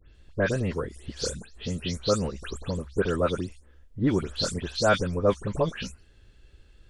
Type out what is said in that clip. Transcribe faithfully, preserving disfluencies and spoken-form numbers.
At any rate, he said, changing suddenly to a tone of bitter levity, you would have sent me to stab him without compunction.